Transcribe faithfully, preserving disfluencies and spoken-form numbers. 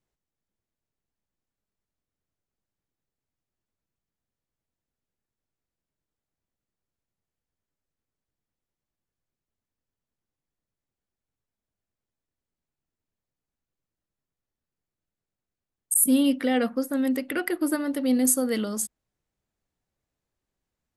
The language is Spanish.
Sí, claro, justamente, creo que justamente viene eso de los